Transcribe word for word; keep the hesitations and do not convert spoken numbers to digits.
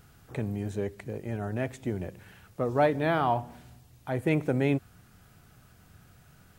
music in our next unit. But right now, I think the main